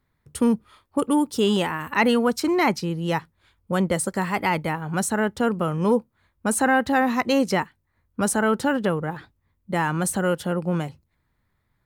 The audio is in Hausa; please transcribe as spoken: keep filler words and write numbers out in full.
Masarautu huɗu ke yi a Arewacin Najeriya, wanda suka haɗa da Masarautar Borno, Masarautar Haɗeja, Masarautar Daura, da Masarautar Gumel.